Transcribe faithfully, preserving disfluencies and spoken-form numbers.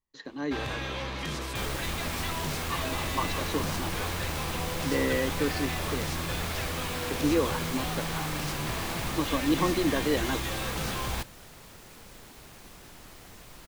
しかないような、まあそうだなと。で教室行って授業が始まったら、もうその日本人だけじゃなくて